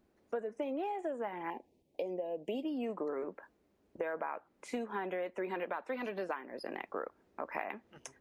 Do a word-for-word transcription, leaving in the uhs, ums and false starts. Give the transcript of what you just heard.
But the thing is, is that in the B D U group, there are about two hundred, three hundred, about three hundred designers in that group. Okay. Mm-hmm.